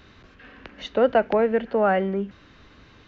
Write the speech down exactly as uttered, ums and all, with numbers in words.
что такое виртуальный